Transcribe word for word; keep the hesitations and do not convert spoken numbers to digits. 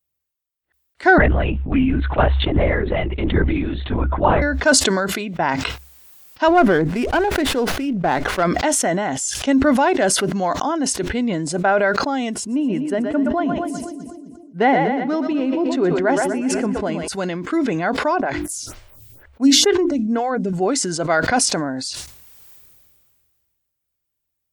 Currently, we use questionnaires and interviews to acquire customer feedback. However, the unofficial feedback from S N S can provide us with more honest opinions about our clients' needs and complaints. Then, we'll be able to address these complaints when improving our products. We shouldn't ignore the voices of our customers.